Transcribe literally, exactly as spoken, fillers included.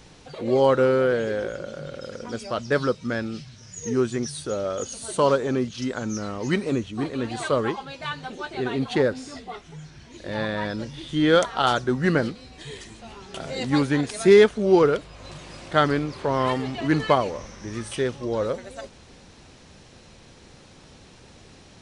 water, uh, n'est-ce pas, development using uh, solar energy and uh, wind energy, wind energy, sorry, in, in chairs. And here are the women uh, using safe water coming from wind power. This is safe water.